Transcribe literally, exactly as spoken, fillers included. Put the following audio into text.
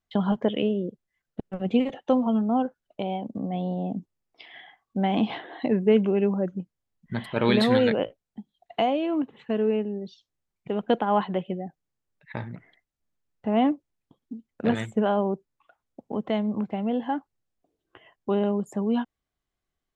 عشان خاطر ايه؟ لما تيجي تحطهم على النار، آه ما ي... ما ي... ازاي بيقولوها دي؟ ما اللي تفرولش هو منك. يبقى، ايوه متفرولش، تبقى قطعة واحدة كده. فاهمك. تمام. تمام. بس بقى وت... وتعم... وتعملها و- وتسويها